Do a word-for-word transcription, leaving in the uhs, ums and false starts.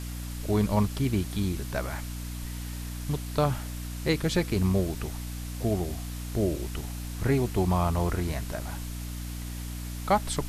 kuin on kivi kiiltävä. Mutta eikö sekin muutu, kulu, puutu, riutumaan on rientävä. Katso